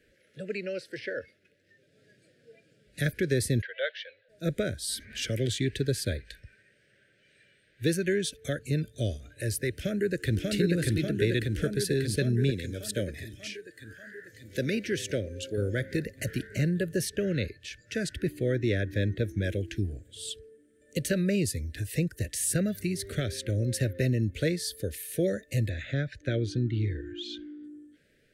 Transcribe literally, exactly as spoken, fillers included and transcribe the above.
Nobody knows for sure. After this introduction, a bus shuttles you to the site. Visitors are in awe as they ponder the continuously debated purposes and meaning of Stonehenge. The major stones were erected at the end of the Stone Age, just before the advent of metal tools. It's amazing to think that some of these cross stones have been in place for four and a half thousand years.